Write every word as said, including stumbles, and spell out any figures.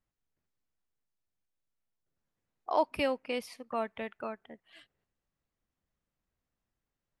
Okay, okay, so got it, got it.